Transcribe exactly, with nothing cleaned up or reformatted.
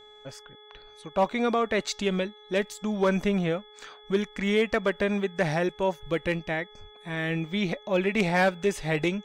a script. So talking about H T M L, let's do one thing here. We'll create a button with the help of button tag, and we already have this heading